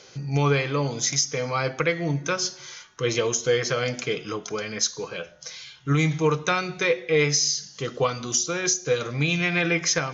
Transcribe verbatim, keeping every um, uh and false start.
modelo, un sistema de preguntas, pues ya ustedes saben que lo pueden escoger. Lo importante es que cuando ustedes terminen el examen,